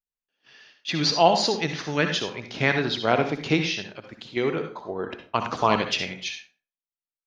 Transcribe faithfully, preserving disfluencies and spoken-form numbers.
She was also influential in Canada's ratification of the Kyoto Accord on climate change.